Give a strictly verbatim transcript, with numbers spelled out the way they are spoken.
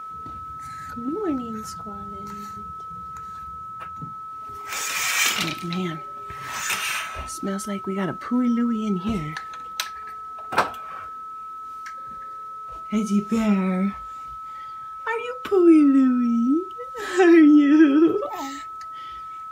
Good morning, Scarlett. Oh, man. Smells like we got a Pooey Louie in here. Teddy bear. Are you Pooey Louie? Are you?